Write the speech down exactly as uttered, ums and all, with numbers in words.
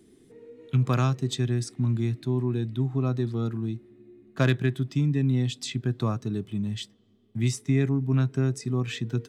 Împărate Ceresc, Mângâietorule, Duhul adevărului, care pretutindeni ești și pe toate le plinești, vistierul bunătăților și